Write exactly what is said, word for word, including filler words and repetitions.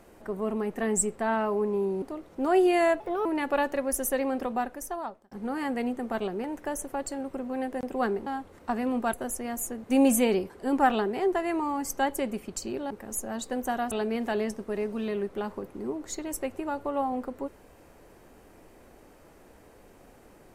Că vor mai tranzita unii. Noi nu neapărat trebuie să sărim într-o barcă sau alta. Noi am venit în Parlament ca să facem lucruri bune pentru oameni. Avem un partid să iasă din mizerie. În Parlament avem o situație dificilă ca să ajutăm țara. Parlament ales după regulile lui Plahotniuc și respectiv acolo au încăput